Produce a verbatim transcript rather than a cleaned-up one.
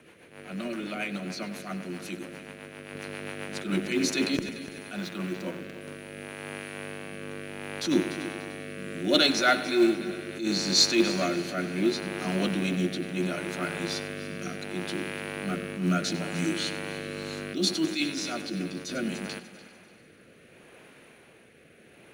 are not relying on some phantom figure. It's going to be painstaking and it's going to be thorough. Two, what exactly is the state of our refineries and what do we need to bring our refineries back into ma maximum use? Those two things have to be determined